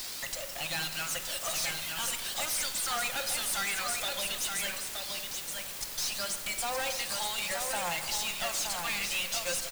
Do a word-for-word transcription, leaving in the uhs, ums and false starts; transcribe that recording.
I got up and I was like, oh shit, and I was like, I'm so sorry, I'm so sorry, and I was stumbling, and she was like, stumbling, and she was like, she goes, it's alright, Nicole, you're fine, she, oh, she took my I D, and she goes,